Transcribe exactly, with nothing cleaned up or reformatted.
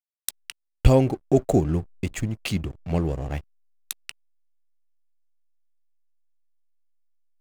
Tong okolo e chuny kido moluorore.